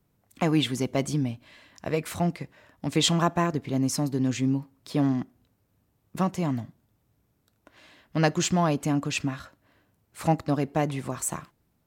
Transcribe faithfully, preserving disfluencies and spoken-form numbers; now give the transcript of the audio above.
Ah oui, je vous ai pas dit, mais avec Franck, on fait chambre à part depuis la naissance de nos jumeaux, qui ont vingt et un ans. Mon accouchement a été un cauchemar. Franck n'aurait pas dû voir ça.